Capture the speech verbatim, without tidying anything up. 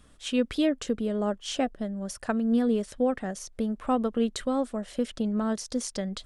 She appeared to be a large ship and was coming nearly athwart us, being probably twelve or fifteen miles distant.